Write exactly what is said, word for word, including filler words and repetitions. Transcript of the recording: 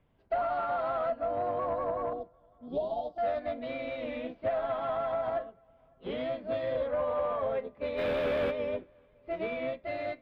Стану лосем місяць, і зіроньки світить.